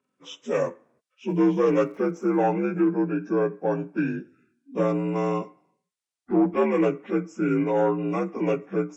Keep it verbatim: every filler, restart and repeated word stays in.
step. So there's the electric field only due to D Q at point P. Then uh, total electric field or net electric